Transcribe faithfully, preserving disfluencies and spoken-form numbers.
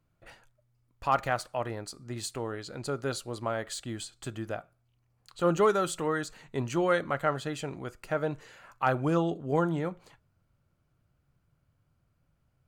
podcast audience these stories. And so this was my excuse to do that. So enjoy those stories. Enjoy my conversation with Kevin. I will warn you,